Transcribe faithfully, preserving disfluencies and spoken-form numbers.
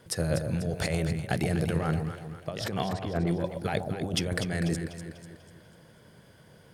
to more pain at the end of the run. But I was just going to ask you, Andy, what, like, what would you recommend? Is